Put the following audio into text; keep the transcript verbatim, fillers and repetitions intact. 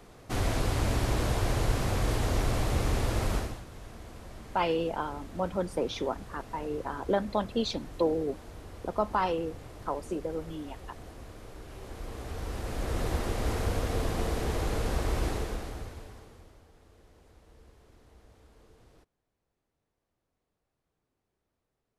ไปมณฑลเสฉวนค่ะไปเริ่มต้นที่เฉิงตูแล้วก็ไปเขาสีดารุณีอะค่ะ